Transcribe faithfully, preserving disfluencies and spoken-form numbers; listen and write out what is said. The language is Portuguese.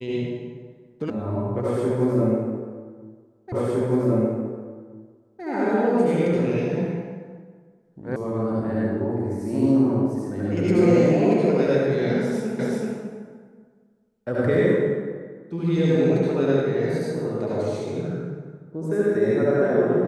Tu não... Não, eu assisti Rosano. Eu assisti Rosano. Ah, eu não vi também, né? Rosano é do vizinho, se E tu ria muito quando era criança? É o quê? Tu ria muito quando era criança, quando tava assistindo? Com certeza, até hoje.